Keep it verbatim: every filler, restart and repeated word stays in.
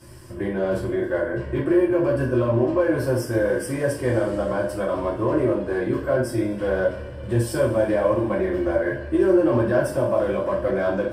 அப்படின்னு சொல்லியிருக்காரு. இப்படி இருக்க பட்சத்தில் மும்பை விசஸ் சிஎஸ்கே நடந்த மேட்ச்ல நம்ம தோனி வந்து யூ கேன் சீ இந்த ஜெஸ்டர் மாதிரி அவரும் பண்ணியிருந்தாரு. இது வந்து நம்ம ஜாஸ்டா பார்வையில் பட்டோன்னே அந்த